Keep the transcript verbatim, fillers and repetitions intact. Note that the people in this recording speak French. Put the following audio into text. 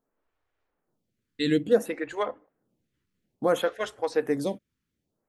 Et le pire, c'est que tu vois, moi, à chaque fois, je prends cet exemple.